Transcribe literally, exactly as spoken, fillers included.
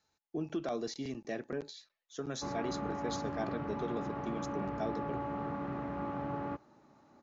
Un total de sis intèrprets són necessaris per a fer-se càrrec de tot l'efectiu instrumental de per vida.